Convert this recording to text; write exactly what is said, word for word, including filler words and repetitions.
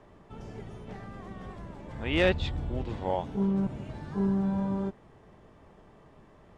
No jedź, kurwo.